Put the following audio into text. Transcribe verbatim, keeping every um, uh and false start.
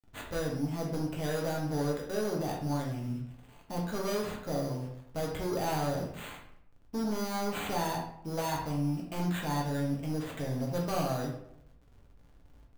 burden had been carried on board early that morning at Korosko by two Arabs, who now sat laughing and chattering in the stern of the barge.